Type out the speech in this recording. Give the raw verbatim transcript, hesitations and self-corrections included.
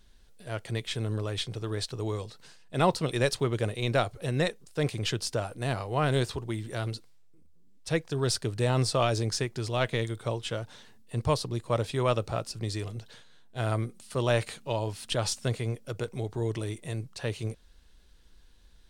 our connection in relation to the rest of the world. And ultimately, that's where we're going to end up. And that thinking should start now. Why on earth would we um, take the risk of downsizing sectors like agriculture and possibly quite a few other parts of New Zealand um, for lack of just thinking a bit more broadly and taking